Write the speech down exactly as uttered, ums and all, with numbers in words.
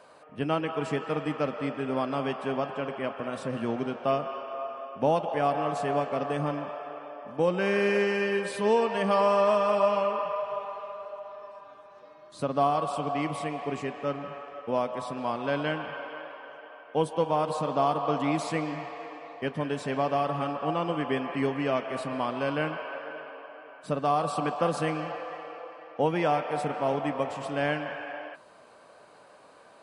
ਜਿਨ੍ਹਾਂ ਨੇ ਕੁਰੂਕਸ਼ੇਤਰ ਦੀ ਧਰਤੀ ਤੇ ਦੀਵਾਨਾਂ ਵਿੱਚ ਵੱਧ ਚੜ ਕੇ ਆਪਣਾ ਸਹਿਯੋਗ ਦਿੱਤਾ, ਬਹੁਤ ਪਿਆਰ ਨਾਲ ਸੇਵਾ ਕਰਦੇ ਹਨ। ਬੋਲੇ ਸੋ ਨਿਹਾਲ। ਸਰਦਾਰ ਸੁਖਦੀਪ ਸਿੰਘ ਕੁਰੂਕਸ਼ੇਤਰ ਉਹ ਆ ਕੇ ਸਨਮਾਨ ਲੈ ਲੈਣ। ਉਸ ਤੋਂ ਬਾਅਦ ਸਰਦਾਰ ਬਲਜੀਤ ਸਿੰਘ ਇੱਥੋਂ ਦੇ ਸੇਵਾਦਾਰ ਹਨ, ਉਹਨਾਂ ਨੂੰ ਵੀ ਬੇਨਤੀ ਉਹ ਵੀ ਆ ਕੇ ਸਨਮਾਨ ਲੈ ਲੈਣ। ਸਰਦਾਰ ਸਮਿੱਤਰ ਸਿੰਘ ਉਹ ਵੀ ਆ ਕੇ ਸਿਰਪਾਉ ਦੀ ਬਖਸ਼ਿਸ਼ ਲੈਣ।